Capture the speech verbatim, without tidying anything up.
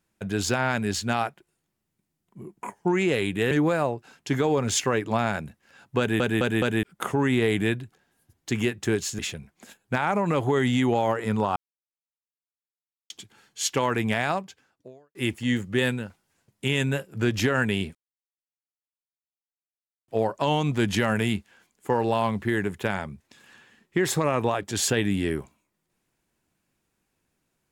A design is not created well to go in a straight line, but it, but it, but it, but it created to get to its destination. Now, I don't know where you are in life, starting out, or if you've been in the journey or on the journey for a long period of time. Here's what I'd like to say to you.